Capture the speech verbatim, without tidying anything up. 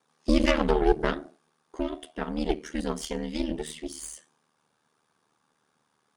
Yverdon-les-Bains compte parmi les plus anciennes villes de Suisse.